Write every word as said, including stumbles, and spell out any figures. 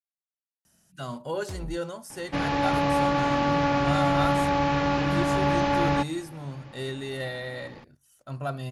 Então, hoje em dia eu não sei como é que tá funcionando, mas o visto de turismo, ele é amplamente